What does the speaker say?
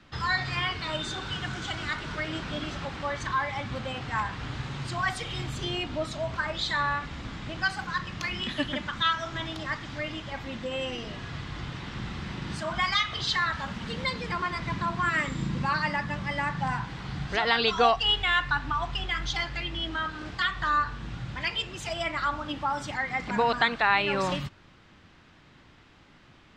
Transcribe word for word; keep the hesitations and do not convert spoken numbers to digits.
R L, kay suki na po siya ni Ate Perlit Diris, of course, sa R L Bodega. So as you can see, buso kay siya. Because of Ate Perlit, pinapakaon man ni Ate Perlit everyday. So lalaki siya. Tingnan nyo naman ang katawan. Diba? Alagang-alaga. Wala so, lang ligo. Okay na, pag ma-okay na ang shelter ni Ma'am Tata, manangit ni saya na amo ni Pao si R L. Ibuutan kayo.